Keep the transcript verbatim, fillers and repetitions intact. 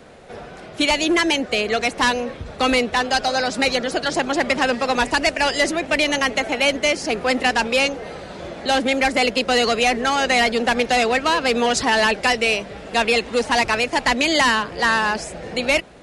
Fidedignamente lo que están comentando a todos los medios. Nosotros hemos empezado un poco más tarde, pero les voy poniendo en antecedentes. Se encuentra también los miembros del equipo de gobierno del Ayuntamiento de Huelva. Vemos al alcalde Gabriel Cruz a la cabeza. También la, las diversas